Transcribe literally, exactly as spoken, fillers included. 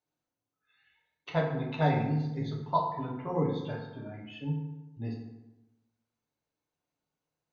Kebnekaise is a popular tourist destination and is